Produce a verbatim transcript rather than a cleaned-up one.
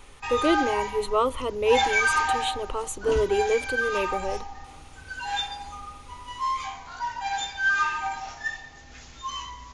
The good man, whose wealth had made the institution a possibility, lived in the neighborhood.